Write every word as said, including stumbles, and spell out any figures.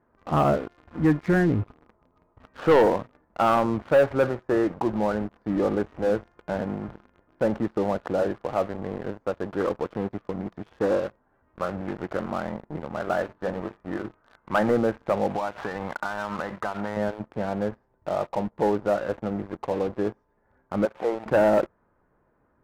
uh, your journey. Sure. Um, first, let me say good morning to your listeners, and thank you so much, Larry, for having me. It's such a great opportunity for me to share my music and my, you know, my life journey with you. My name is Samuel Boateng. I am a Ghanaian pianist, uh, composer, ethnomusicologist. I'm a painter,